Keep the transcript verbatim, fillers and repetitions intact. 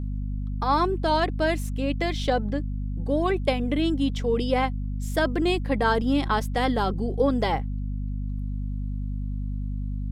आमतौर पर स्केटर शब्द गोलटेंडरें गी छोड़ियै सभनें खढारियें आस्तै लागू होंदा ऐ।